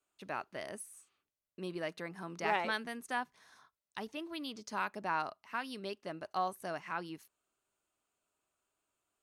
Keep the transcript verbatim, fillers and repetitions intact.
about this, maybe like during Home Deck right. Month and stuff. I think we need to talk about how you make them, but also how you